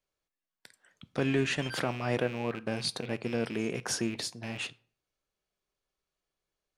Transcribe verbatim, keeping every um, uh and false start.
Pollution from iron ore dust regularly exceeds nation.